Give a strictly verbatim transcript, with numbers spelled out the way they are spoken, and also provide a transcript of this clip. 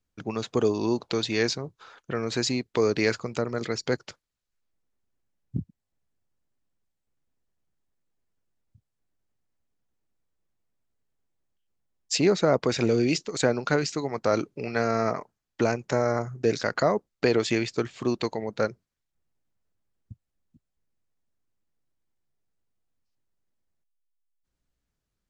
algunos productos y eso, pero no sé si podrías contarme al respecto. Sí, o sea, pues lo he visto, o sea, nunca he visto como tal una planta del cacao, pero sí he visto el fruto como tal.